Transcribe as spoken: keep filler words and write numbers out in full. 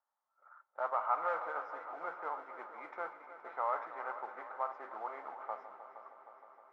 Dabei handelte es sich ungefähr um die Gebiete, welche heute die Republik Mazedonien umfassen.